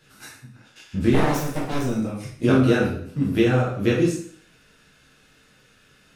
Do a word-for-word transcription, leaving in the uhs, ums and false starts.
Wer, dass ich dabei sein darf. Ja, gerne. Wer, wer bist